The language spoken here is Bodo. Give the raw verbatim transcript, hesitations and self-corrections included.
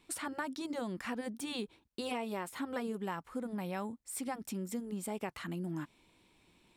सानना गिनो ओंखारो दि ए आइ आ सामलायोब्ला फोरोंनायाव सिगांथिं जोंनि जायगा थानाय नङा।